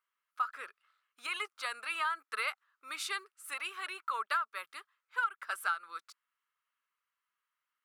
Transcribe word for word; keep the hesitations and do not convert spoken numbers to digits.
فخر ییٚلہِ چندریان ترٛے مشن سری ہری کوٹا پٮ۪ٹھٕ ہیوٚر کھسان وُچھ۔